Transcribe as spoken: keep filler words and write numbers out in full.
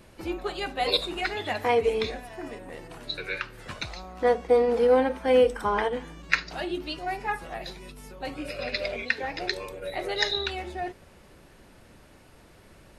Did you put your beds together? That's Hi, babe. That's commitment. Nothing. Do you want to play C O D? Oh, you beat Minecraft? Like, like the Ender Dragon? I said it was in the intro.